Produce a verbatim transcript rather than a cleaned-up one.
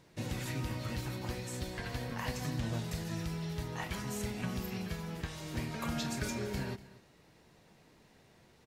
If you feel a breath of grace, I didn't know what to do. I couldn't say anything. My conscience is returned.